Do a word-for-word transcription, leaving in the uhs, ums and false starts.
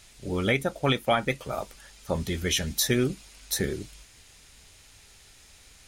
will later qualify the club from Division Two to